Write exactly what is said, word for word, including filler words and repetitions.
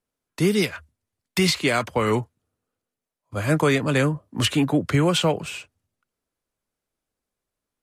Det der, det skal jeg prøve. Hvad han går hjem og laver? Måske en god pebersovs?